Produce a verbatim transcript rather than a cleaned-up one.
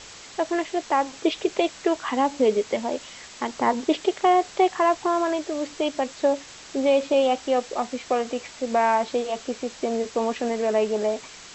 তখন আসলে তার দৃষ্টিতে একটু খারাপ হয়ে যেতে হয়। আর তার দৃষ্টিতে খারাপ হওয়া মানে তো বুঝতেই পারছো যে সেই একই অফিস পলিটিক্স বা সেই একই সিস্টেম, যে প্রমোশনের বেলায় গেলে